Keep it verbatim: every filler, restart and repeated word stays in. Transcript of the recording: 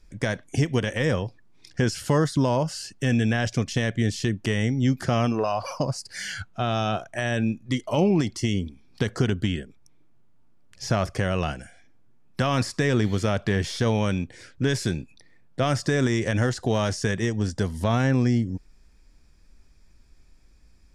got hit with an L. His first loss in the national championship game, UConn lost, uh, and the only team that could have beat him, South Carolina. Dawn Staley was out there showing, listen, Dawn Staley and her squad said it was divinely